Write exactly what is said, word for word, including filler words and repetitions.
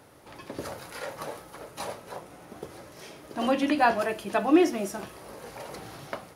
Então, vou desligar agora aqui, tá bom, minhas bênçãos?